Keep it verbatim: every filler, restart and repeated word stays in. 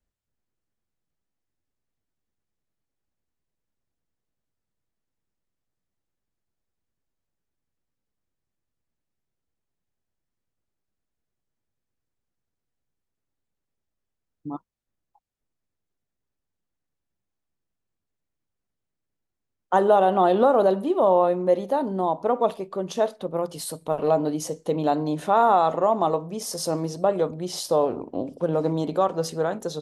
Ma allora no, il loro dal vivo in verità no, però qualche concerto, però ti sto parlando di settemila anni fa, a Roma l'ho visto, se non mi sbaglio ho visto, quello che mi ricordo sicuramente